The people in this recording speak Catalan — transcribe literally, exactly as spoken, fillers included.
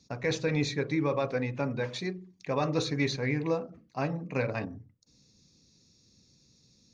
Aquesta iniciativa va tenir tant d'èxit que van decidir seguir-la any rere any.